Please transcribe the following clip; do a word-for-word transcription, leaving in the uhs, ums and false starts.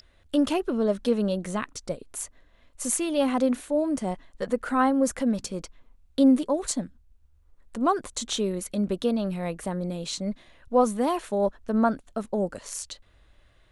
Incapable of giving exact dates, Cecilia had informed her that the crime was committed in the autumn. The month to choose in beginning her examination was therefore the month of August.